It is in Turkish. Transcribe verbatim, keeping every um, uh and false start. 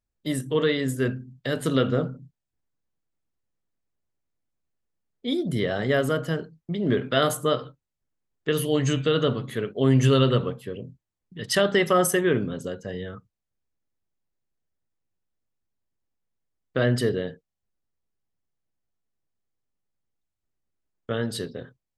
İz, orayı izledim. Hatırladım. İyiydi ya. Ya zaten bilmiyorum. Ben aslında biraz oyunculuklara da bakıyorum. Oyunculara da bakıyorum. Ya Çağatay'ı falan seviyorum ben zaten ya. Bence de. Bence de.